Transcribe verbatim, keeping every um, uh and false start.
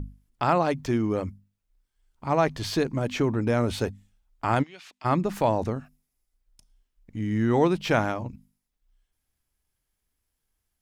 I like to, um, I like to sit my children down and say, I'm your, I'm the father, you're the child.